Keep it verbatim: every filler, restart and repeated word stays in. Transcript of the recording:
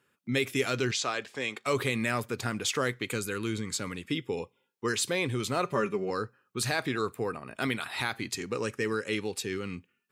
make the other side think, okay, now's the time to strike because they're losing so many people. Whereas Spain, who was not a part of the war, was happy to report on it. I mean, not happy to, but like they were able to. And